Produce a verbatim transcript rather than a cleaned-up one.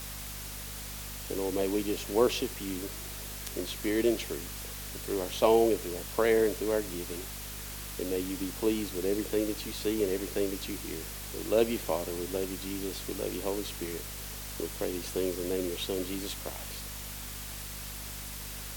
And Lord, may we just worship you in spirit and truth, and through our song and through our prayer and through our giving. And may you be pleased with everything that you see and everything that you hear. We love you, Father. We love you, Jesus. We love you, Holy Spirit. We pray these things in the name of your Son, Jesus Christ.